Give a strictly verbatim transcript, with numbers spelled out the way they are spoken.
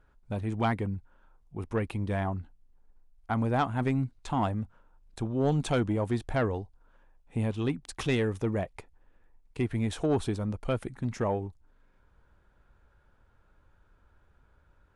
that his wagon was breaking down, and without having time to warn Toby of his peril, he had leaped clear of the wreck, keeping his horses under perfect control.